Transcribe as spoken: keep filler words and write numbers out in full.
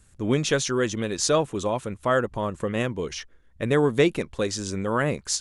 The Winchester Regiment itself was often fired upon from ambush, and there were vacant places in the ranks.